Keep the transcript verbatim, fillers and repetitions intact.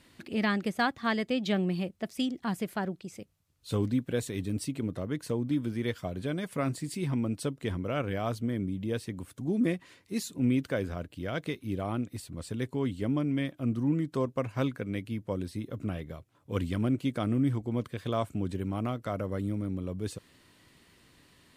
Iran के साथ हालत जंग में है। तफसील आसिफ फारूकी से। सऊदी प्रेस एजेंसी के मुताबिक सऊदी वजीर खारजा ने फ्रांसीसी हममनसब के हमरा रियाज में मीडिया से गुफ्तगू में इस उम्मीद का इजहार किया कि ईरान इस मसले को यमन में अंदरूनी तौर पर हल करने की पॉलिसी अपनाएगा और यमन की कानूनी हुकूमत के खिलाफ मुजरिमाना कार्रवाइयों में मुलव्वस